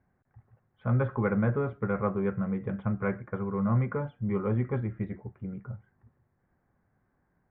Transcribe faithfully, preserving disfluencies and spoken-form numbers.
S'han descobert mètodes per a reduir-ne mitjançant pràctiques agronòmiques, biològiques i fisicoquímiques.